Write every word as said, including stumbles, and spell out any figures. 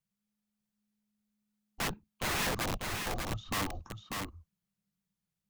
En plus, euh, en plus euh,